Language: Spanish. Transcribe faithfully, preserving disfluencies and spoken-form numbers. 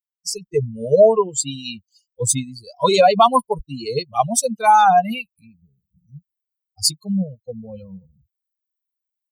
es el temor, o si, o si dice, oye, ahí vamos por ti, ¿eh? Vamos a entrar, ¿eh? Y, así como, como,